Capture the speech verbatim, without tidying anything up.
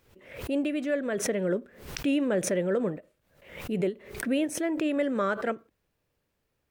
Individual മത്സരങ്ങളും team മത്സരങ്ങളുമുണ്ട്. ഇതിൽ Queensland ടീമിൽ മാത്രം